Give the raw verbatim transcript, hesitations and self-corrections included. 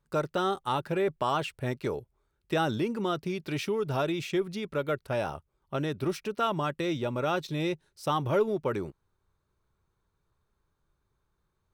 કરતાં આખરે પાશ ફેંક્યો, ત્યાં લિંગમાંથી ત્રિશૂળધારી શિવજી પ્રગટ થયા, અને ધૃષ્ટતા માટે યમરાજને સાંભળવું પડ્યું.